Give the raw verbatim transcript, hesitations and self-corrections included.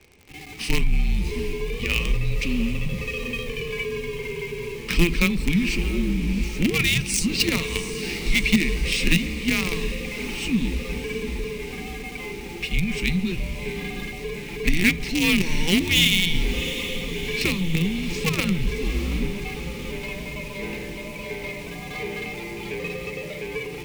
风雨扬州，可堪回首，佛里慈下，一片神鸦热舞。凭谁问？廉颇老矣，尚能饭否？